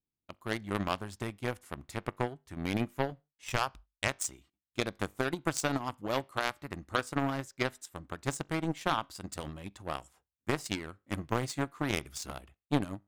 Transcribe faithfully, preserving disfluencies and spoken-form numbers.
Upgrade your Mother's Day gift from typical to meaningful. Shop Etsy. Get up to thirty percent off well-crafted and personalized gifts from participating shops until May twelfth. This year, embrace your creative side. You know,